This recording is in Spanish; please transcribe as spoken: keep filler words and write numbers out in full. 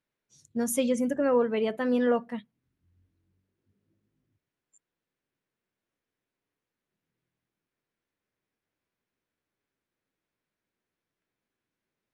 No sé, yo siento que me volvería también loca.